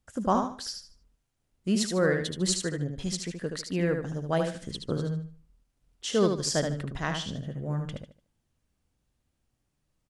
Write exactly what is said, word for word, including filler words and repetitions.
The box. These words, whispered in the pastry cook's ear by the wife of his bosom, chilled the sudden compassion that had warmed him.